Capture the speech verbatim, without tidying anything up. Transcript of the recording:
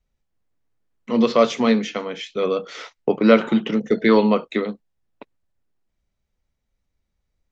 O da saçmaymış ama işte o da. Popüler kültürün köpeği olmak gibi.